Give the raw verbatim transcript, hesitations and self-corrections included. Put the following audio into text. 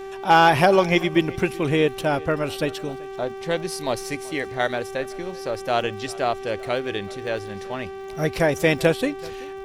Uh, how long have you been the principal here at uh, Parramatta State School? Uh, Trev, this is my sixth year at Parramatta State School, so I started just after COVID in two thousand twenty. Okay, fantastic.